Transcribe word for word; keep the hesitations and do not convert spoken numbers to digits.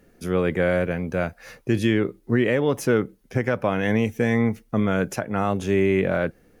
It's really good. And uh, did you, were you able to pick up on anything from a technology uh,